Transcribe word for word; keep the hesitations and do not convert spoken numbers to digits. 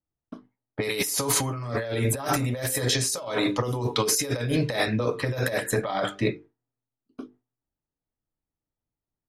Per esso furono realizzati diversi accessori, prodotto sia da Nintendo che da terze parti.